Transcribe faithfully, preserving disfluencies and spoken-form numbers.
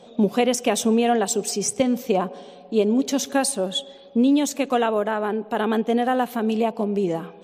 mujeres que asumieron la subsistencia y, en muchos casos, niños que colaboraban para mantener a la familia con vida.